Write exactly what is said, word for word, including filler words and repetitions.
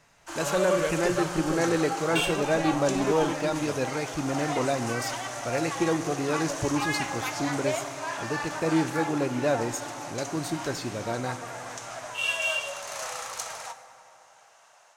La Sala Regional del Tribunal Electoral Federal invalidó el cambio de régimen en Bolaños para elegir autoridades por usos y costumbres al detectar irregularidades en la consulta ciudadana